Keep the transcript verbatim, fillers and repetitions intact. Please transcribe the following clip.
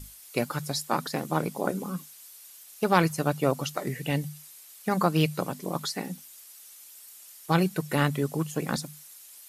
katsastaakseen valikoimaa ja valitsevat joukosta yhden, jonka viittovat luokseen. Valittu kääntyy kutsujansa